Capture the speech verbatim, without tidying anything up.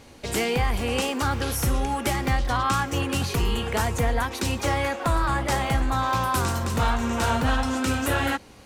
जय हे मधुसूदन कामिनी श्री गजलक्ष्मी जय पालय मा।